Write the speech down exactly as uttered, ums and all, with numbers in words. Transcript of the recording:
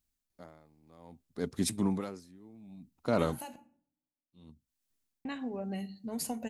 Ah, não. É porque, tipo, no Brasil, cara. Sabe, hum, na rua, né? Não são